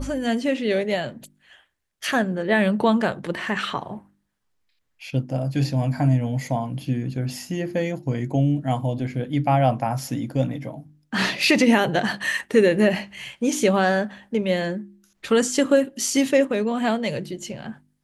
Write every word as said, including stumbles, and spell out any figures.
色男确实有一点看的让人观感不太好。是的，就喜欢看那种爽剧，就是熹妃回宫，然后就是一巴掌打死一个那种。是这样的，对对对，你喜欢里面除了熹妃熹妃回宫还有哪个剧情啊？